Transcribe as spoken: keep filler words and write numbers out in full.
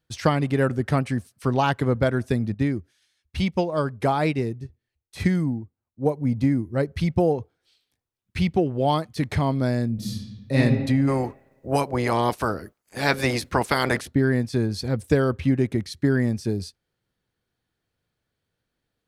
is trying to get out of the country for lack of a better thing to do. People are guided to what we do, right? People, people want to come and, and do what we offer, have these profound experiences, have therapeutic experiences.